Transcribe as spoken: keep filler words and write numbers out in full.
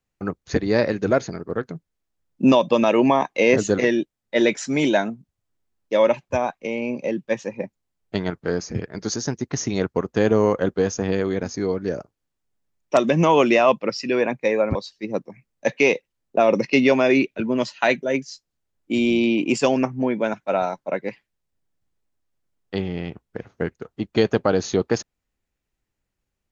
Bueno, sería el del Arsenal, ¿correcto? No, Donnarumma El es del, el, el ex Milan y ahora está en el P S G. en el P S G. Entonces sentí que sin el portero el P S G hubiera sido goleado. Tal vez no goleado, pero sí le hubieran caído al negocio, fíjate. Es que la verdad es que yo me vi algunos highlights y, y son unas muy buenas para, ¿para qué? Eh, perfecto. ¿Y qué te pareció? ¿Qué